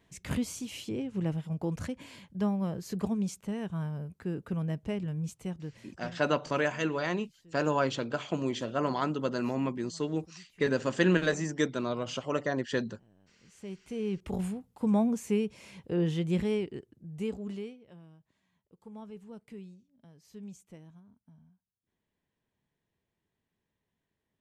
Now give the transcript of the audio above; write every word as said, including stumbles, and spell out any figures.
crucifié, vous l'avez rencontré dans ce grand mystère que, que l'on appelle le mystère de... خدها بطريقة حلوة يعني فقال هو هيشجعهم ويشغلهم عنده بدل ما هم بينصبوا كده ففيلم لذيذ جدا أرشحه لك يعني بشدة. Ça a été pour vous, comment c'est, euh, je dirais, déroulé, euh, comment avez-vous accueilli euh, ce mystère hein, euh...